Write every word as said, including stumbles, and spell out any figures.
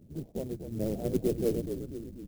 just wanted to know how to get rid of it.